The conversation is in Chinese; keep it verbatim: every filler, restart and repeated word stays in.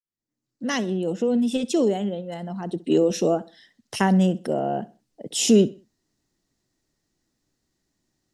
那也有时候那些救援人员的话，就比如说他那个去